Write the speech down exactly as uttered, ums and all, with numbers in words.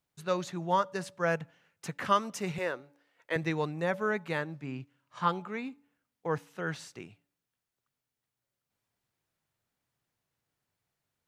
those who want this bread to come to him, and they will never again be hungry or thirsty.